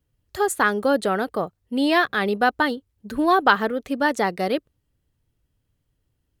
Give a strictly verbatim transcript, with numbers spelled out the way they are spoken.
ସାଙ୍ଗ ଜଣକ ନିଆଁ ଆଣିବା ପାଇଁ ଧୂଆଁ ବାହାରୁଥିବା ଜାଗାରେ